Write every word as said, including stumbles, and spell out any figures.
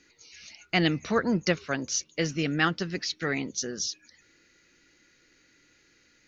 An important difference is the amount of experiences.